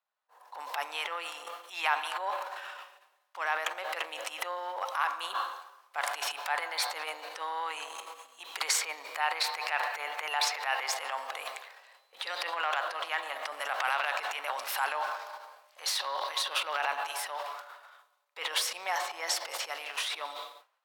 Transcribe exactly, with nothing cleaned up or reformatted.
compañero y, y amigo, por haberme permitido a mí participar en este evento y, y presentar este cartel de las edades del hombre. Yo no tengo la oratoria ni el don de la palabra que tiene Gonzalo, eso, eso os lo garantizo, pero sí me hacía especial ilusión